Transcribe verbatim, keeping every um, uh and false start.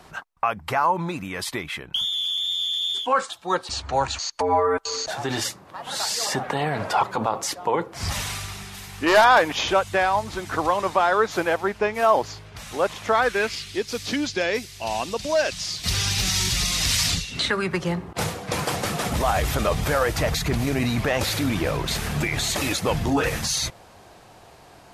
a Gow Media station. Sports, sports, sports, sports. So they just sit there and talk about sports? Yeah, and shutdowns and coronavirus and everything else. Let's try this. It's a Tuesday on the Blitz. Shall we begin? Live from the Veritex Community Bank Studios, this is the Blitz.